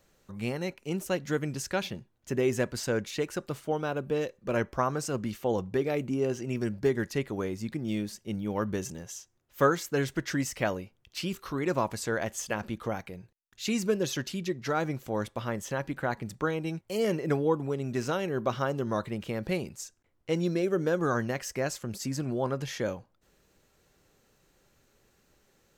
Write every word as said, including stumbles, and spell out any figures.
Organic, insight-driven discussion. Today's episode shakes up the format a bit, but I promise it'll be full of big ideas and even bigger takeaways you can use in your business. First, there's Patrice Kelly, Chief Creative Officer at Snappy Kraken. She's been the strategic driving force behind Snappy Kraken's branding and an award-winning designer behind their marketing campaigns. And you may remember our next guest from season one of the show.